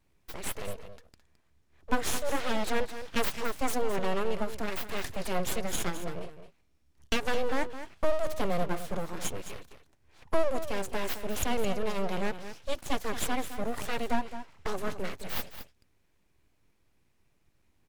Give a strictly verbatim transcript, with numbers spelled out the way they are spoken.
بستند. با شور و هیجان از حافظ و مولانا میگفت و از تخت جمشید و شاهنامه. اولین بار اون بود که منو با فروغ آشنا کرد. اون بود که از دست فروشای میدون انقلاب یک کتابشار فروغ خرید و آورد مدرسه.